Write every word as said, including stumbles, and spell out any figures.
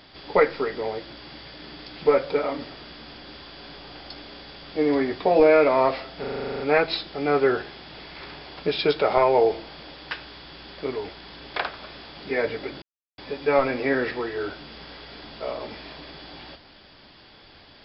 quite frequently. But um, anyway, you pull that off, and that's another, it's just a hollow little gadget, but down in here is where your um,